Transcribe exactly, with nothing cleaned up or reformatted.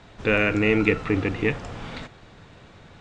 uh, name get printed here.